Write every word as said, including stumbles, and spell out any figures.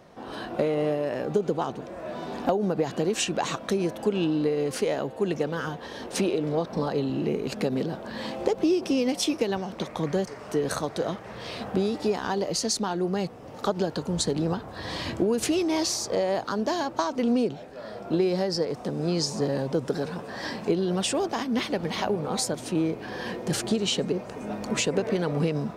ضد بعضه أو ما بيعترفش بأحقية كل فئة أو كل جماعة في المواطنة الكاملة. ده بيجي نتيجة لمعتقدات خاطئة، بيجي على أساس معلومات قد لا تكون سليمة، وفي ناس عندها بعض الميل لهذا التمييز ضد غيرها. المشروع ده ان احنا بنحاول نأثر في تفكير الشباب، والشباب هنا مهم.